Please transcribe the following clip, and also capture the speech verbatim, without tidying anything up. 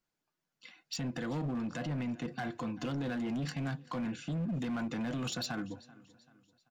Se entregó voluntariamente al control del alienígena con el fin de mantenerlos a salvo.